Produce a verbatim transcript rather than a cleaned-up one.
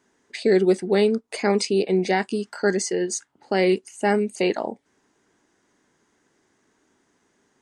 appeared with Wayne County in Jackie Curtis's play "Femme Fatale".